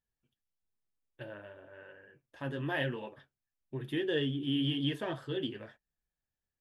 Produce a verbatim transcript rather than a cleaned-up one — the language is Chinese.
呃它的脉络吧，我觉得也也也算合理吧。